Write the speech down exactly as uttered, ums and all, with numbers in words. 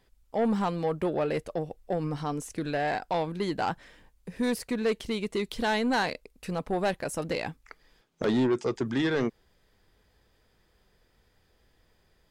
om han mår dåligt och om han skulle avlida. Hur skulle kriget i Ukraina kunna påverkas av det? Ja, givet att det blir en